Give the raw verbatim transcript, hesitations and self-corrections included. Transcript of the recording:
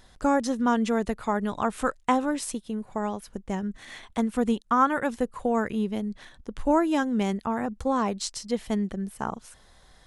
Guards of Monsieur the Cardinal are forever seeking quarrels with them, and for the honor of the corps even, the poor young men are obliged to defend themselves.